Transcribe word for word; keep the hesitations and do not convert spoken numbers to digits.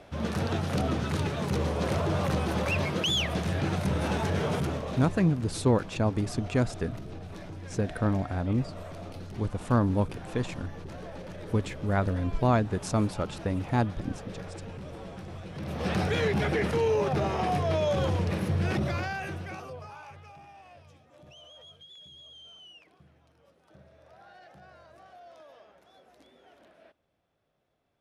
"Nothing of the sort shall be suggested," said Colonel Adams, with a firm look at Fisher, which rather implied that some such thing had been suggested.